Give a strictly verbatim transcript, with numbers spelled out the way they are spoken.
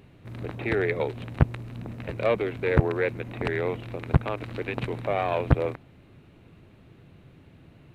materials, and others there were read materials from the confidential files of